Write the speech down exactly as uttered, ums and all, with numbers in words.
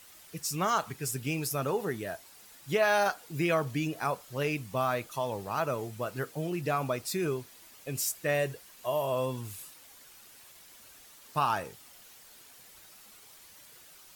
It's not, because the game is not over yet. Yeah, they are being outplayed by Colorado, but they're only down by two instead of five.